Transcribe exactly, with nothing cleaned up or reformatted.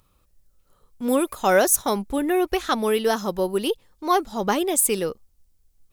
মোৰ খৰচ সম্পূৰ্ণৰূপে সামৰি লোৱা হ'ব বুলি মই ভবাই নাছিলোঁ।